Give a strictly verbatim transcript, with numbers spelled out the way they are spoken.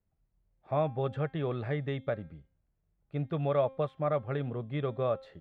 ହଁ ବୋଝଟି ଓହ୍ଲାଇ ଦେଇ ପାରିବି, କିନ୍ତୁ ମୋର ଅପସ୍ମାର ଭଳି ମୃଗୀ ରୋଗ ଅଛି।